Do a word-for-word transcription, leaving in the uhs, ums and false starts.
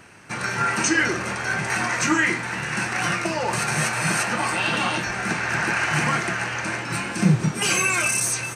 two, three, four. Come on, come on.